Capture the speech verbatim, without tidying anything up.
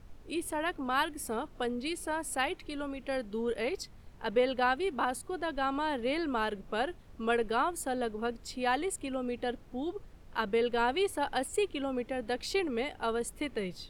ई सड़क मार्गसँ पणजीसँ साठि किलोमीटर दूर अछि आ बेलगावी वास्को दा गामा रेल मार्ग पर मडगांवसँ लगभग छियालिस किलोमीटर पूब आ बेलगावीसँ अस्सी किलोमीटर दक्षिणमे अवस्थित अछि।